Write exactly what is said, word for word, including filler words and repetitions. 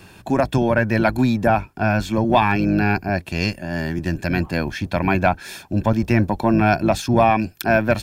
curatore della guida eh, Slow Wine, eh, che eh, evidentemente è uscita ormai da un po' di tempo con la sua eh, versione